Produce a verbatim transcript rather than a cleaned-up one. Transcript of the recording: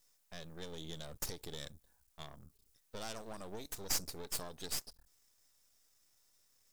and really, you know, take it in. Um, but I don't want to wait to listen to it, so I'll just